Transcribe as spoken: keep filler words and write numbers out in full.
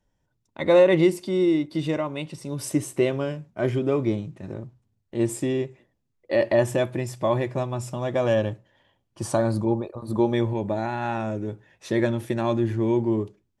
A galera diz que, que geralmente assim o sistema ajuda alguém, entendeu? Esse, é- essa é a principal reclamação da galera. Que sai uns gols uns gol meio roubado, chega no final do jogo.